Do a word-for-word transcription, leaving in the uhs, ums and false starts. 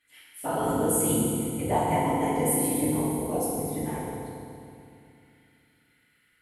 Falando assim, me dá até vontade de assistir de novo, que eu gosto muito de Naruto.